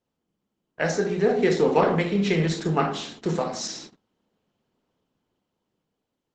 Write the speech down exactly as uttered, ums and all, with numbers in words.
As a leader, he has to avoid making changes too much, too fast.